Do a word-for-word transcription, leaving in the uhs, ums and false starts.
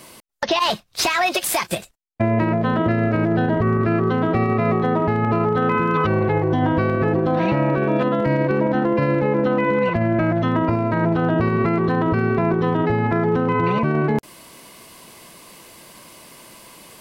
Okay, challenge accepted.